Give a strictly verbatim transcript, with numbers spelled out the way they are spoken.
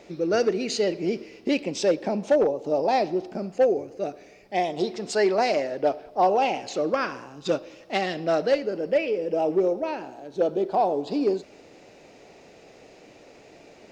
Beloved, he said he, he can say, come forth, uh, Lazarus, come forth. Uh, and he can say, lad, uh, alas, arise. Uh, and uh, they that are dead uh, will rise uh, because he is